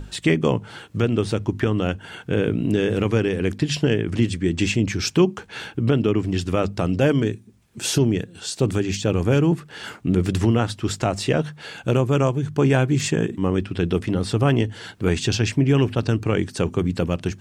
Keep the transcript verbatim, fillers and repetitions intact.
Będą zakupione rowery elektryczne w liczbie dziesięć sztuk. Będą również dwa tandemy. W sumie sto dwadzieścia rowerów w dwunastu stacjach rowerowych pojawi się. Mamy tutaj dofinansowanie dwadzieścia sześć milionów na ten projekt, całkowita wartość